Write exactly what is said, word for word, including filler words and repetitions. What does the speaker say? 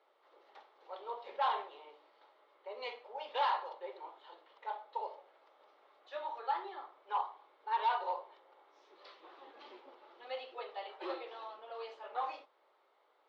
Pues no te bañes. Tened cuidado de no salpicar todo. ¿Yo mojo el baño? No, Maradona. No me di cuenta, les juro que no, no lo voy a hacer. No vi.